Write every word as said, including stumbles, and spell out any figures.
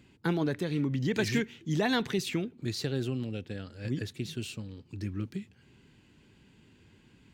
un mandataire immobilier parce je... qu'il a l'impression... Mais ces réseaux de mandataires, oui. est-ce qu'ils se sont développés ?